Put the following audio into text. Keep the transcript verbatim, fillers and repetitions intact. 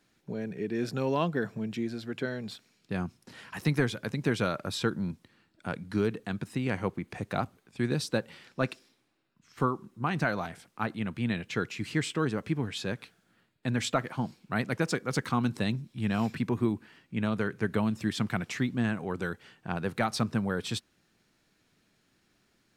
when it is no longer, when Jesus returns. Yeah. I think there's I think there's a, a certain uh, good empathy I hope we pick up through this, that like for my entire life, I you know, being in a church, you hear stories about people who are sick and they're stuck at home, right? Like that's a that's a common thing, you know, people who, you know, they're they're going through some kind of treatment, or they're uh, they've got something where it's just